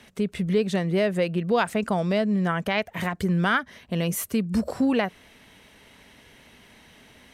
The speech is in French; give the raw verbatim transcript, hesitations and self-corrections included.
publique, Geneviève Guilbeault, afin qu'on mène une enquête rapidement. Elle a incité beaucoup la